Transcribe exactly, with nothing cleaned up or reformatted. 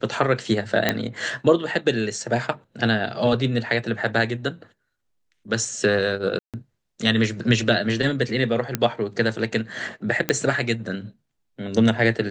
بتحرك فيها. فيعني برضو بحب السباحة أنا، اه دي من الحاجات اللي بحبها جدا. بس آه، يعني مش مش بقى مش دايما بتلاقيني بروح البحر وكده، لكن بحب السباحة جدا، من ضمن الحاجات